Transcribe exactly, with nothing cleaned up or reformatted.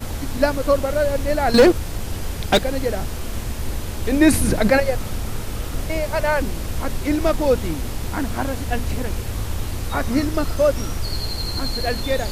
islaama torbarra dandee ilaalle akkana jedha innis akkana jedha ee anaan ati ilma kooti an har'a si dhalcheera ati ilma kooti an si dhalcheera